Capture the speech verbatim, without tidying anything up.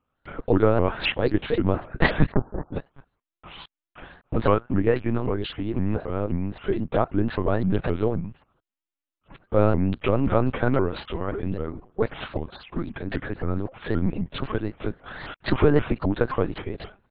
Oder Schweigefilme. Und sollten wir genau geschrieben, ähm, für in Dublin verweilende Personen. Um, John Gunn Camera Store in der Wexford Street entwickelt einen Film in zuverlässig, zuverlässig guter Qualität.